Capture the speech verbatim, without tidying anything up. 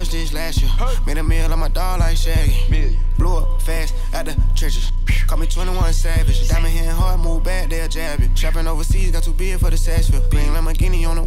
This last year, made a meal on my dog like Shaggy. Blew up fast at the trenches. Call me twenty-one Savage. Diamond hand hard, move back, they'll jab it. Shopping overseas, got too big for the Sashville. Green Lamborghini on the